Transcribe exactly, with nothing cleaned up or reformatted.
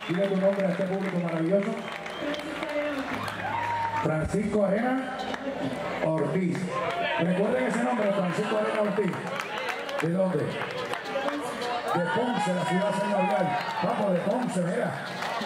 Dile tu nombre a este público maravilloso. Francisco Arena Ortiz. Recuerden ese nombre, Francisco Arena Ortiz. ¿De dónde? De Ponce, la ciudad señorial. Vamos, de Ponce, mira.